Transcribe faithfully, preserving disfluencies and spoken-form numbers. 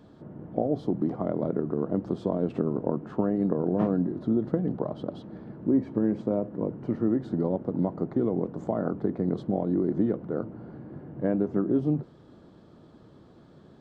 also be highlighted or emphasized or, or trained or learned through the training process. We experienced that what, two, three weeks ago up at Makakilo with the fire, taking a small U A V up there. And if there isn't